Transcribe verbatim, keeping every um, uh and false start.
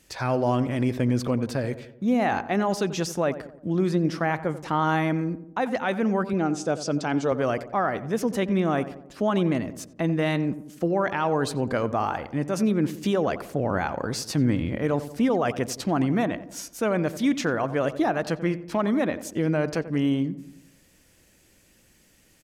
how long anything is going to take. Yeah, and also just like losing track of time. I've I've been working on stuff sometimes where I'll be like, all right, this will take me like twenty minutes, and then four hours will go by, and it doesn't even feel like four hours to me. It'll feel like it's twenty minutes. So in the future, I'll be like, yeah, that took me twenty minutes, even though it took me